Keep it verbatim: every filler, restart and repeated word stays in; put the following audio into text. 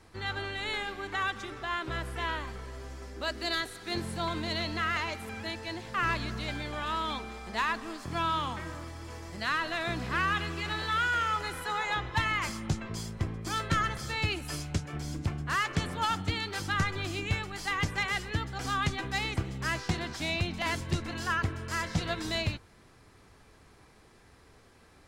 Never live without you by my side. But then I spent so many nights thinking how you did me wrong. And I grew strong, and I learned how to get along. And so you're back from outer space. I just walked in to find you here with that sad look upon your face. I should have changed that stupid lock. I should have made